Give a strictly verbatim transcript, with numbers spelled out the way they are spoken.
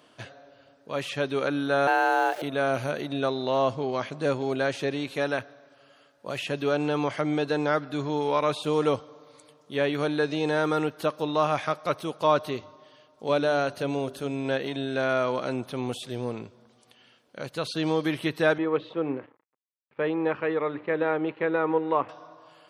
وأشهد أن لا إله إلا الله وحده لا شريك له وأشهد أن محمدًا عبده ورسوله يا أيها الذين آمنوا اتقوا الله حق تقاته ولا تموتن إلا وأنتم مسلمون اعتصموا بالكتاب والسنة فإن خير الكلام كلام الله